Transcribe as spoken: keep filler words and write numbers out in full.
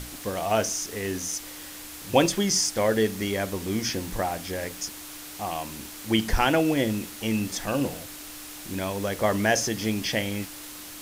for us is once we started the Evolution project, um, we kind of went internal, you know, like our messaging changed.